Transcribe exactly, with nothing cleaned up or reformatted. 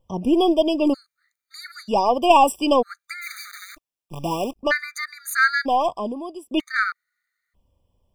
ಅಭಿನಂದನೆಗಳು. ಯಾವುದೇ ಆಸ್ತಿನ ಬ್ಯಾಂಕ್ ಅನುಮೋದಿಸ್ಬಿಟ್ಟ.